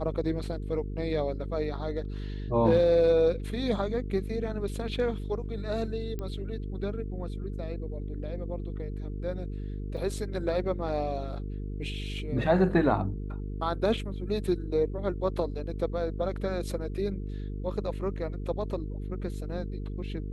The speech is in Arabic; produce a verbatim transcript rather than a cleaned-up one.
الحركة دي مثلا في ركنية ولا في أي حاجة. اه. آه، في حاجات كتير يعني. بس أنا شايف خروج الأهلي مسؤولية مدرب ومسؤولية لعيبة برضو. اللعيبة برضو كانت همدانة. تحس إن اللعيبة ما مش مش عايزه تلعب. ما عندهاش مسؤولية الروح البطل. لأن أنت بقى- بقالك تلات سنتين واخد أفريقيا. يعني أنت بطل أفريقيا السنة دي، تخش